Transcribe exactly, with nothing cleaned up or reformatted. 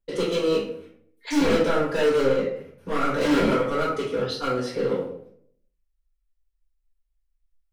的にその段階で、まあなんか選んだのかなって気はしたんですけど、